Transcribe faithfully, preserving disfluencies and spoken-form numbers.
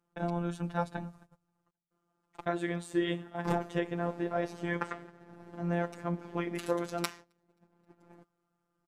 And we'll do some testing. As you can see, I have taken out the ice cubes, and they are completely frozen.